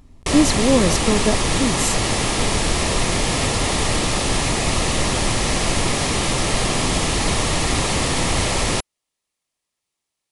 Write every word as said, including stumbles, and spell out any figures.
These wars build up peace.